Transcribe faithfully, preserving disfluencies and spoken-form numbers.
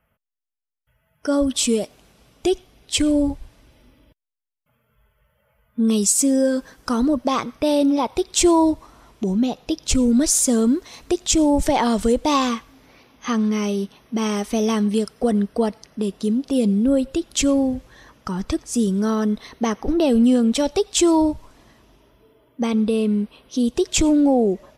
Câu chuyện Tích Chu. Ngày xưa có một bạn tên là Tích Chu. Bố mẹ Tích Chu mất sớm, Tích Chu phải ở với bà. Hàng ngày bà phải làm việc quần quật để kiếm tiền nuôi Tích Chu. Có thức gì ngon bà cũng đều nhường cho Tích Chu. Ban đêm khi Tích Chu ngủ,